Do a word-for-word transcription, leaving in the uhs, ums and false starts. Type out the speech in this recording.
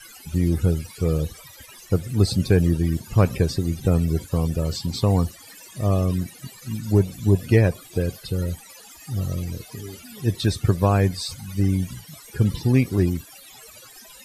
do you have, uh, have listened to any of the podcasts that we've done with Ram Dass and so on, um, would would get that uh, uh, it just provides the completely